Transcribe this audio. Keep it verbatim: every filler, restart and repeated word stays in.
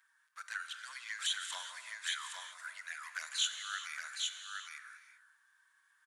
But there is no use in following you, so following you now, back sooner or later, sooner or later.